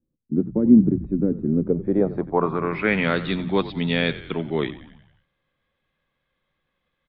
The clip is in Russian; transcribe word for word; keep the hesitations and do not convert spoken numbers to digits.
Господин председатель, на конференции по разоружению один год сменяет другой.